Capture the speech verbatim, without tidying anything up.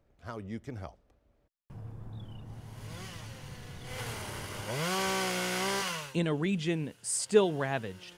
how you can help. In a region still ravaged